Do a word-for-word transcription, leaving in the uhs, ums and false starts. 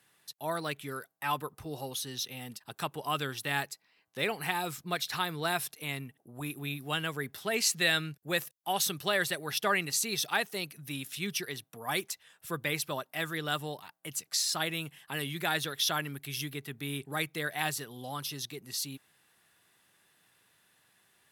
are like your Albert Pujolses and a couple others that they don't have much time left, and we, we want to replace them with awesome players that we're starting to see. So I think the future is bright for baseball at every level. It's exciting. I know you guys are excited because you get to be right there as it launches, getting to see